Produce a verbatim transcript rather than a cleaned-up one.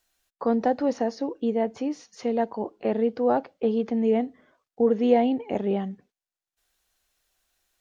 Kontatu ezazu idatziz zelako errituak egiten diren Urdiain herrian.